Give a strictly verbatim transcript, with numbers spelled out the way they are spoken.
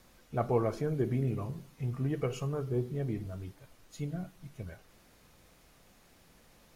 La población de Vinh Long incluye personas de etnia vietnamita, china y khmer.